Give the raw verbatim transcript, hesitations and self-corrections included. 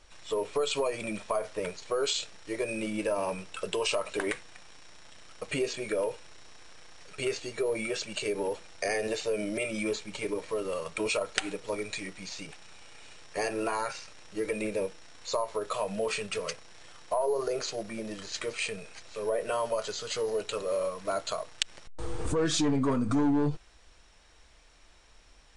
So first of all, you need five things. First, you're gonna need um, a DualShock three, a P S V Go, a P S V Go U S B cable, and just a mini U S B cable for the DualShock three to plug into your P C. And last, you're gonna need a software called MotionJoy. All the links will be in the description. So right now, I'm about to switch over to the laptop. First, you're gonna go into Google.